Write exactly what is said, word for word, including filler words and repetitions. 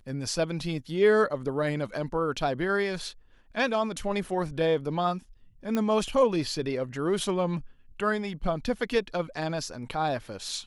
in the seventeenth year of the reign of Emperor Tiberius, and on the twenty-fourth day of the month, in the most holy city of Jerusalem, during the pontificate of Annas and Caiaphas.